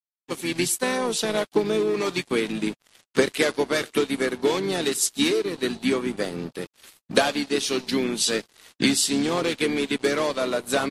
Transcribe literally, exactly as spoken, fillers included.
filisteo sarà come uno di quelli, perché ha coperto di vergogna le schiere del Dio vivente. Davide soggiunse: il Signore che mi liberò dalla zampa